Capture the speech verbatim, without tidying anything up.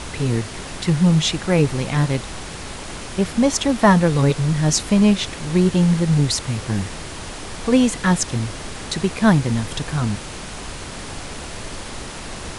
appeared, to whom she gravely added, "If Mister van der Luyden has finished reading the newspaper, please ask him to be kind enough to come."